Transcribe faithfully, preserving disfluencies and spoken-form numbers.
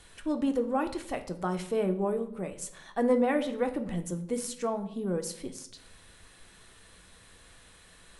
It will be the right effect of thy fair royal grace, and the merited recompense of this strong hero's fist.